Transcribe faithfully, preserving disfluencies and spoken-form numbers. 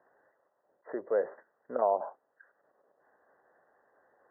Sí, pues, no.